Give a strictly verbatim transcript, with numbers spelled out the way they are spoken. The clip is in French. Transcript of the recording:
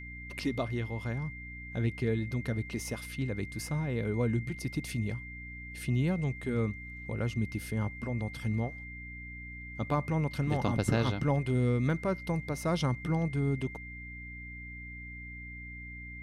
avec les barrières horaires, avec, euh, donc avec les serre-fils, avec tout ça. Et euh, ouais, le but, c'était de finir. Finir, donc euh, voilà, je m'étais fait un plan d'entraînement. Un, pas un plan d'entraînement, un, pl- un plan de... Même pas de temps de passage, un plan de... de...